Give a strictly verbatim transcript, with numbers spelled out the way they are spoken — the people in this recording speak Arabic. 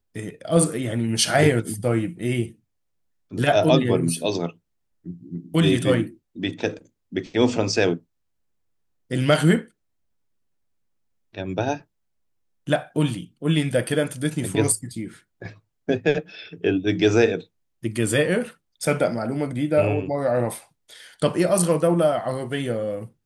إيه أز... يعني مش عارف، ب- طيب ايه؟ لا قول لي يا اكبر مش يوسف. اصغر. قول بي... لي بي... طيب. بيتك... بيتكلموا فرنساوي. المغرب. جنبها. لا قول لي، قول لي انت كده، انت اديتني فرص الجز... كتير. الجزائر. الجزائر؟ تصدق معلومة جديدة، أول امم مرة أعرفها. طب إيه أصغر دولة عربية؟